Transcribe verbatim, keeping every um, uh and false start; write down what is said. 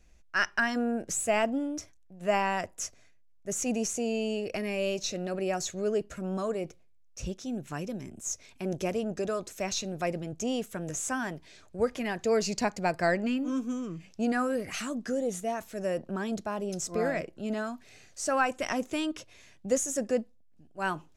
I, I'm saddened that the C D C, N I H, and nobody else really promoted taking vitamins and getting good old-fashioned vitamin D from the sun, working outdoors. You talked about gardening. Mm-hmm. You know, how good is that for the mind, body, and spirit, right. you know? So I, th- I think this is a good, well,